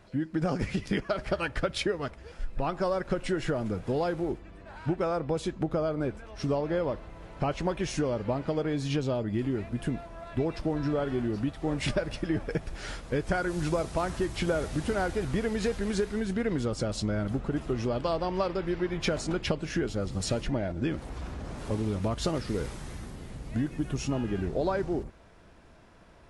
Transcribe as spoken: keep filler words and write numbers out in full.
Büyük bir dalga geliyor arkadan, kaçıyor bak. Bankalar kaçıyor şu anda. Dolay bu. Bu kadar basit, bu kadar net. Şu dalgaya bak. Kaçmak istiyorlar. Bankaları ezeceğiz abi, geliyor. Bütün Dogecoin'cular geliyor. Bitcoin'cular geliyor. Ethereum'cular, Pancake'çiler. Bütün herkes birimiz, hepimiz hepimiz birimiz esasında yani. Bu kriptocular da, adamlar da birbiri içerisinde çatışıyor esasında. Saçma yani, değil mi? Baksana şuraya. Büyük bir tsunami geliyor. Olay bu.